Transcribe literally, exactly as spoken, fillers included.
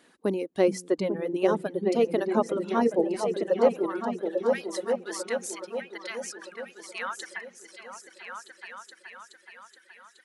When he had placed the dinner in the oven and taken a couple of highballs into the living room, Rainsford was still sitting at the desk with the artifacts.